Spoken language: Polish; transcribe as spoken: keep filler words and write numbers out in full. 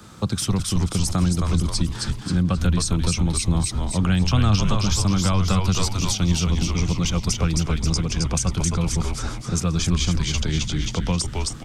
tych surowców wykorzystanych do produkcji baterii są też mocno ograniczone, a żywotność samego auta też jest krótsza niż żywotność auta spalinowego. No zobaczycie Passatów i Golfów z lat osiemdziesiątych jeszcze jeździ po Polsce.